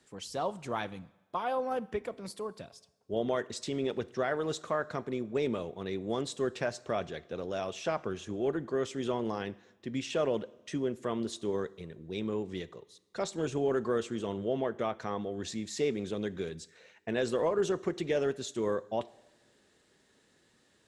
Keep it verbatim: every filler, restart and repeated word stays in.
for self-driving buy online, pickup in store test. Walmart is teaming up with driverless car company Waymo on a one-store test project that allows shoppers who ordered groceries online to be shuttled to and from the store in Waymo vehicles. Customers who order groceries on Walmart dot com will receive savings on their goods, and as their orders are put together at the store, all